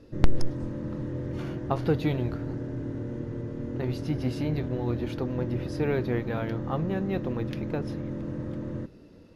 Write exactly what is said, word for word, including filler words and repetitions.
Автотюнинг. Навестите Синди в молоде, чтобы модифицировать Регалию. А у меня нету модификаций.